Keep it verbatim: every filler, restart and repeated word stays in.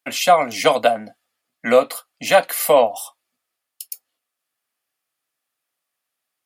Charles Jordan, l'autre Jacques Faure.